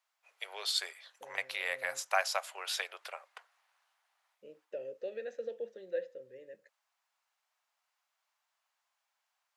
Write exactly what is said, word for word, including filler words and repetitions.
E você? Como é que é gastar essa força aí do trampo? Então, eu tô vendo essas oportunidades também, né?